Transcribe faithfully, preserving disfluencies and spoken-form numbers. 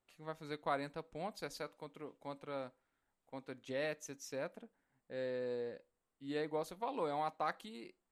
que vai fazer quarenta pontos, exceto contra, contra, contra Jets, etcétera. É, e é igual você falou, é um ataque